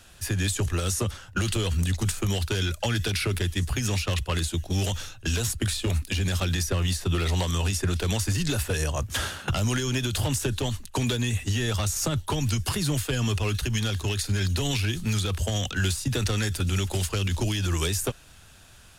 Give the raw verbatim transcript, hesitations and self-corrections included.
Décédé sur place. L'auteur du coup de feu mortel en état de choc a été pris en charge par les secours. L'inspection générale des services de la gendarmerie s'est notamment saisie de l'affaire. Un Moléonais de trente-sept ans, condamné hier à cinq ans de prison ferme par le tribunal correctionnel d'Angers, nous apprend le site internet de nos confrères du Courrier de l'Ouest.